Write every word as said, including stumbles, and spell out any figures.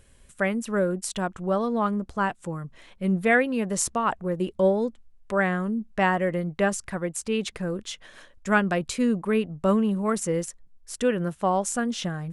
Friends Road stopped well along the platform and very near the spot where the old, brown, battered, and dust-covered stagecoach, drawn by two great bony horses, stood in the fall sunshine.